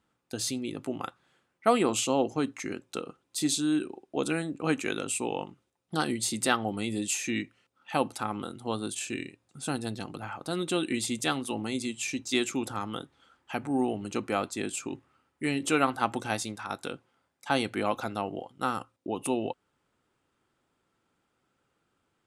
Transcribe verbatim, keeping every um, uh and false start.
的心理的不满。然后有时候我会觉得，其实我这边会觉得说，那与其这样，我们一直去 help 他们，或者去，虽然这样讲不太好，但是就与其这样子，我们一起去接触他们，还不如我们就不要接触，因为就让他不开心他的，他也不要看到我，那我做我。